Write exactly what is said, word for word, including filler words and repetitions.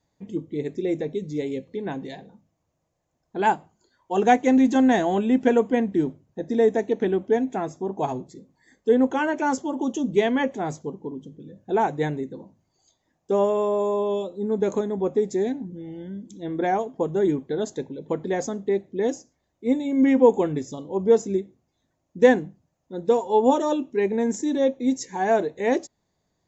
tube T हेतिलाई ताके GIF T ना दिया हला अलगा केन रीजन ने ओनली फेलोपियन ट्यूब हेतिलाई ताके फेलोपियन ट्रांसफर कहा होची तो इनु काना ट्रांसफर कोचु गैमेट ट्रांसफर करूछु पले हला ध्यान दे दबो तो इनु देखो इनु बतैचे embryo for the uterus टेकुले fertilisation take place in in vivo condition obviously then the overall pregnancy rate is higher as